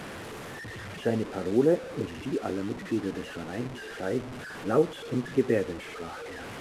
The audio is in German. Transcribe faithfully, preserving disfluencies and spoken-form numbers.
Seine Parole und die aller Mitglieder des Vereins sei Laut- und Gebärdensprache.